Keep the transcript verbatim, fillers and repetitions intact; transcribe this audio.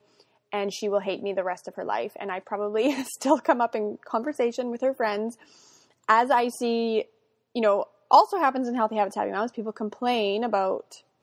and she will hate me the rest of her life. And I probably still come up in conversation with her friends, as I see, you know, also happens in Healthy Habits, Happy Moms. People complain about